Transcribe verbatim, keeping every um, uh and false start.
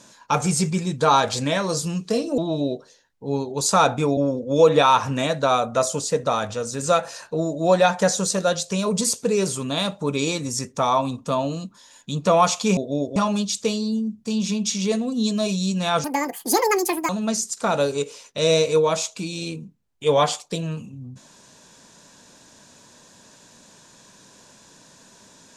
a visibilidade, né? Elas não têm o, o, o, sabe, o, o olhar, né, da, da sociedade. Às vezes a- o, o olhar que a sociedade tem é o desprezo, né, por eles e tal. Então, então acho que o- o- realmente tem, tem gente genuína aí, né, ajudando, genuinamente ajudando. Mas, cara, é, é, eu acho que eu acho que tem